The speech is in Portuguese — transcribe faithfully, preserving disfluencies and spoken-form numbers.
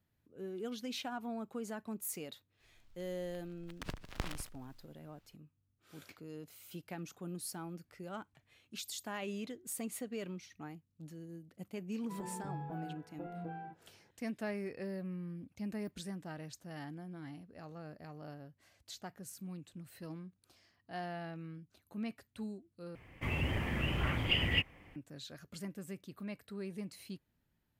Eles deixavam a coisa acontecer. Isso para um ator é ótimo, porque ficamos com a noção de que ah, isto está a ir sem sabermos, não é? De, até de elevação ao mesmo tempo. Tentei, hum, tentei apresentar esta Ana, não é? Ela, ela destaca-se muito no filme. Um, como é que tu uh, representas aqui? Como é que tu a identificas?